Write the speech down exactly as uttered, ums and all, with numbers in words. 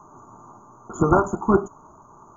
So that's a quick